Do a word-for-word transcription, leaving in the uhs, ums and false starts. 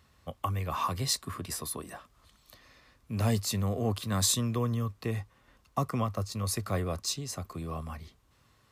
雨が激しく降り注いだ。大地の大きな振動によって悪魔たちの世界は小さく弱まり、